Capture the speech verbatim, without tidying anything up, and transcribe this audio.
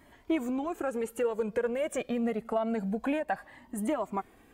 и вновь разместила в интернете и на рекламных буклетах, сделав